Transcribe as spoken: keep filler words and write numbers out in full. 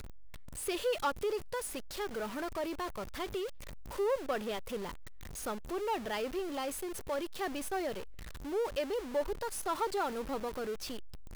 ସେହି ଅତିରିକ୍ତ ଶିକ୍ଷା ଗ୍ରହଣ କରିବା କଥାଟି ଖୁବ୍ ବଢ଼ିଆ ଥିଲା! ସମ୍ପୂର୍ଣ୍ଣ ଡ୍ରାଇଭିଂ ଲାଇସେନ୍ସ ପରୀକ୍ଷା ବିଷୟରେ ମୁଁ ଏବେ ବହୁତ ସହଜ ଅନୁଭବ କରୁଛି।